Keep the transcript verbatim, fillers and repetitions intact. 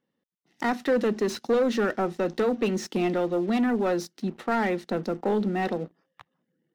After the disclosure of the doping scandal, the winner was deprived of the gold medal.